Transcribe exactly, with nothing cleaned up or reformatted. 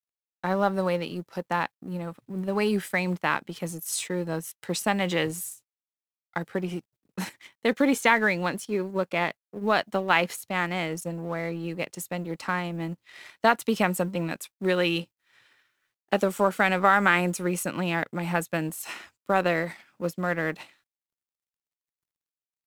I love the way that you put that, you know, the way you framed that, because it's true. Those percentages are pretty, they're pretty staggering once you look at what the lifespan is and where you get to spend your time. And that's become something that's really at the forefront of our minds recently. Our, my husband's brother was murdered